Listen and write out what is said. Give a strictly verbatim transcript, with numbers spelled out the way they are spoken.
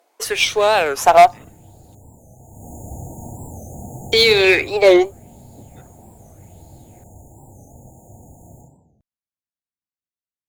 ce choix, euh, Sarah? Et euh, il a une.